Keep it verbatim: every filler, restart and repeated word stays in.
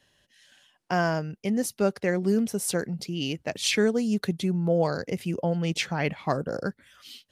Um, in this book, there looms a certainty that surely you could do more if you only tried harder.